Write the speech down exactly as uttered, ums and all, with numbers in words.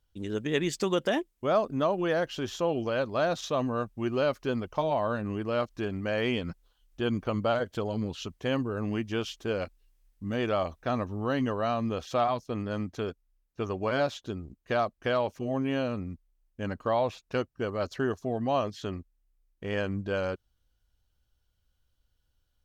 Have you still got that? Well, no, we actually sold that. Last summer, we left in the car, and we left in May and didn't come back till almost September, and we just uh, made a kind of ring around the south and then to, to the west and Cal- California and, and across. Took about three or four months, and and uh,